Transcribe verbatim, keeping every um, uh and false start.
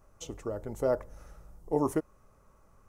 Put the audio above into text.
Trek. In fact, over fifty